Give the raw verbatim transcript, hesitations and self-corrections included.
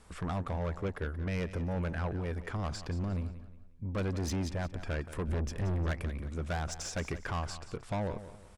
from alcoholic liquor may at the moment outweigh the cost in money, but a diseased appetite forbids any reckoning of the vast psychic cost that followed.